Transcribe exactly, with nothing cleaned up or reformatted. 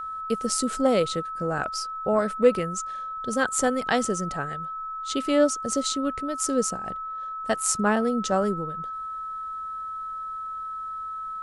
if the souffle should collapse, or if Wiggins does not send the ices in time. She feels as if she would commit suicide, that smiling, jolly woman.